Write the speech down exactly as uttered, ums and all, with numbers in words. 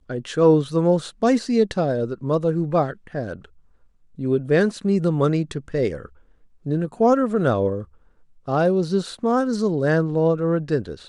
I chose the most spicy attire that Mother Hubart had. You advanced me the money to pay her, and in a quarter of an hour I was as smart as a landlord or a dentist.